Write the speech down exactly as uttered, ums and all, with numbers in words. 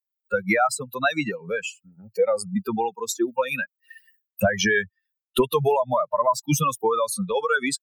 tak ja som to nevidel, vieš. Teraz by to bolo proste úplne iné. Takže toto bola moja prvá skúsenosť, povedal som, dobre,